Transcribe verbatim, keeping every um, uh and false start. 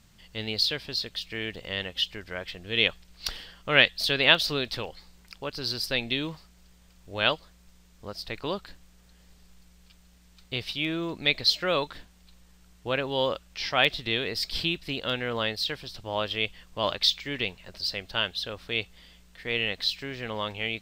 in the surface extrude and extrude direction video. Alright, so the absolute tool. What does this thing do? Well, let's take a look. If you make a stroke, what it will try to do is keep the underlying surface topology while extruding at the same time. So if we create an extrusion along here, you